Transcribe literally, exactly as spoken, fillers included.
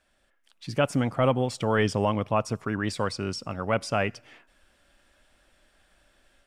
She's got some incredible stories along with lots of free resources on her website.